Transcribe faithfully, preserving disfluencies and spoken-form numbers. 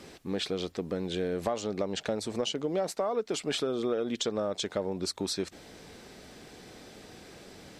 Myślę, że to będzie ważne dla mieszkańców naszego miasta, ale też myślę, że liczę na ciekawą dyskusję.